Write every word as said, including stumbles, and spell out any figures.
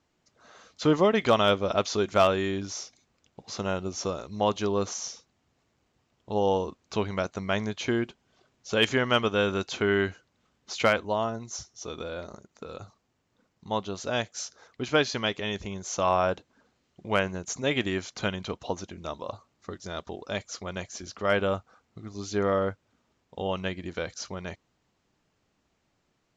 So we've already gone over absolute values, also known as uh, modulus, or talking about the magnitude. So if you remember, they're the two straight lines, so they're like the modulus x, which basically make anything inside when it's negative turn into a positive number. For example, x when x is greater or equal to zero, or negative x when x